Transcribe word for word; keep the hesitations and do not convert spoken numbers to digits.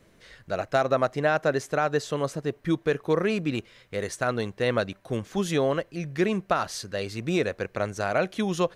Dalla tarda mattinata le strade sono state più percorribili e, restando in tema di confusione, il Green Pass da esibire per pranzare al chiuso